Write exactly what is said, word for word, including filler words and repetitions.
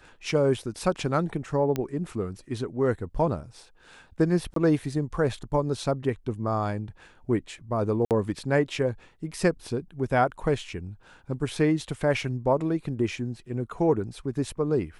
shows that such an uncontrollable influence is at work upon us, then this belief is impressed upon the subjective mind, which, by the law of its nature, accepts it without question, and proceeds to fashion bodily conditions in accordance with this belief.